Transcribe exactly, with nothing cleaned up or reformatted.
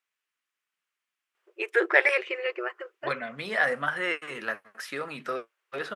¿Y tú cuál es el género que más te gusta? Bueno, a mí, además de la acción y todo eso,